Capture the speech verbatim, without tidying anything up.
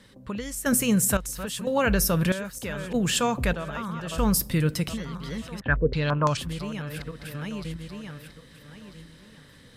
Polisens insats försvårades av röken orsakad av Anderssons pyroteknik, rapporterar Lars Wirén.